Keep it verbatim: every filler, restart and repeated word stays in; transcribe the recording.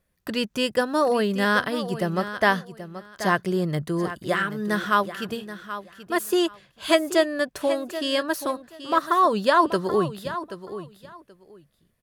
Critic ꯑꯃ ꯑꯣꯏꯅ ꯑꯩꯒꯤꯗꯃꯛꯇ ꯆꯥꯛꯂꯦꯟ ꯑꯗꯨ ꯌꯥꯝꯅ ꯍꯥꯎꯈꯤꯗꯦ꯫ ꯃꯁꯤ ꯍꯦꯟꯖꯟꯅ ꯊꯣꯡꯈꯤ ꯑꯃꯁꯨꯡ ꯃꯍꯥꯎ ꯌꯥꯎꯗꯕ ꯑꯣꯏꯈꯤ꯫